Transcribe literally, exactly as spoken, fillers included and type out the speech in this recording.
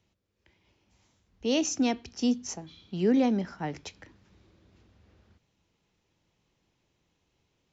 Песня «Птица» Юлия Михальчик.